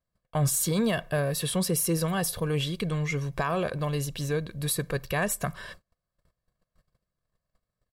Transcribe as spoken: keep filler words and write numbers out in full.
en signe. Euh, ce sont ces saisons astrologiques dont je vous parle dans les épisodes de ce podcast.